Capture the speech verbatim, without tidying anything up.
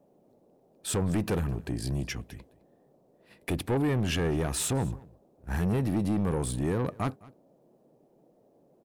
Som vytrhnutý z ničoty. Keď poviem, že ja som, hneď vidím rozdiel a